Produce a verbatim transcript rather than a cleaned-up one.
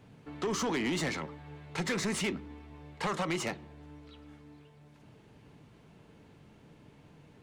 都说给云先生了，他正生气呢。他说他没钱。